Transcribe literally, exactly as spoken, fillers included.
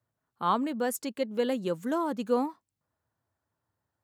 Omni bus ticket விலை எவ்ளோ அதிகம்?